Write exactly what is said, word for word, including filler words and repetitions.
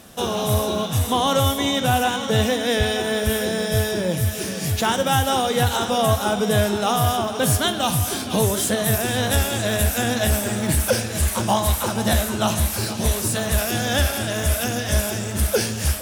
ما رو میبرن به کربلای ابا عبدالله. بسم الله. حسین ابا عبدالله حسین